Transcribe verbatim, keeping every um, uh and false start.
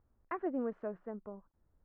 Everything was so simple.